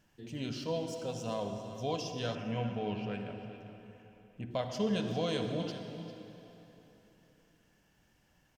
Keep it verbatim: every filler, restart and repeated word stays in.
який шел, сказал: «Вось я огнё Божие». И почули двое в